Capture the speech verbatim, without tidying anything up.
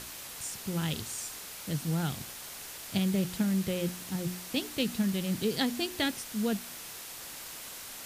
splice as well. And they turned it, I think they turned it in, I think that's what